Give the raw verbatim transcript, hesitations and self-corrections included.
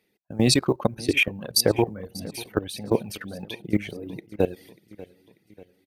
A musical composition of several movements for a single instrument, usually the